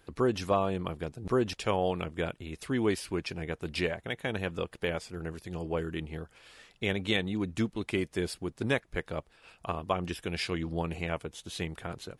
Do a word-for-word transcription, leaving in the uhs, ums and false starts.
the bridge volume, I've got the bridge tone, I've got a three-way switch, and I got the jack. And I kind of have the capacitor and everything all wired in here. And again, you would duplicate this with the neck pickup, uh, but I'm just going to show you one half. It's the same concept.